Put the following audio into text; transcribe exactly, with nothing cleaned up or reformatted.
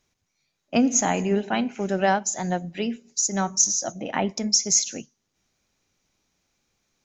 Inside you will find photographs and a brief synopsis of the item's history.